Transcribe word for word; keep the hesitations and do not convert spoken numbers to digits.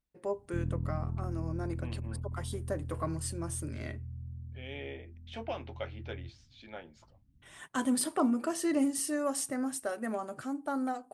ポップとか、あの、何かうんうん。曲とか弾いたりとかもしますね。えー、ショパンとか弾いたりしないんですか？あ、でもショパン昔練習はしてました。でもあの簡単な